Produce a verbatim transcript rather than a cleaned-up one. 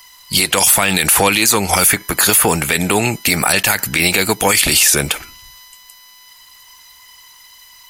Jedoch fallen in Vorlesungen häufig Begriffe und Wendungen, die im Alltag weniger gebräuchlich sind.